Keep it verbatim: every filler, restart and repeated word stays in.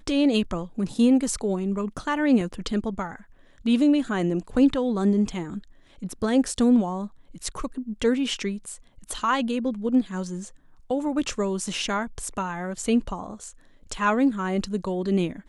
Day in April, when he and Gascoigne rode clattering out through Temple Bar, leaving behind them quaint old London town, its blank stone wall, its crooked, dirty streets, its high-gabled wooden houses, over which rose the sharp spire of Saint Paul's, towering high into the golden air,